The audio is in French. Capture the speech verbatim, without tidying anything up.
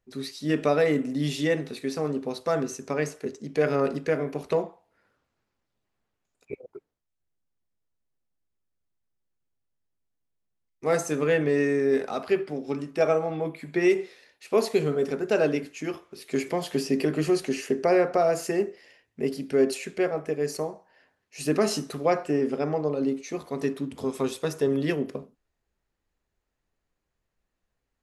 Tout ce qui est pareil, de l'hygiène, parce que ça, on n'y pense pas, mais c'est pareil, ça peut être hyper, euh, hyper important. Ouais, c'est vrai, mais après, pour littéralement m'occuper, je pense que je me mettrais peut-être à la lecture, parce que je pense que c'est quelque chose que je fais pas, pas assez, mais qui peut être super intéressant. Je sais pas si toi, t'es vraiment dans la lecture quand t'es toute... Enfin, je sais pas si t'aimes lire ou pas.